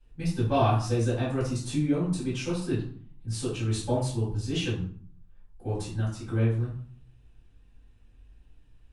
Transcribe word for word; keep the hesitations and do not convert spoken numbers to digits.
Mister Barr says that Everett is too young to be trusted in such a responsible position, quoted Natty gravely.